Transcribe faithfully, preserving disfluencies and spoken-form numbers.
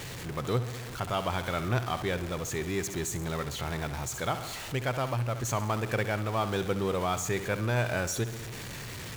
පිළිබඳව කතා බහ කරන්න අපි අද දවසේදී S B S සිංහල වැඩසටහනෙන් අදහස් කරා. මේ කතා බහට අපි සම්බන්ධ කරගන්නවා මෙල්බන් නුවර වාසය කරන ස්විට්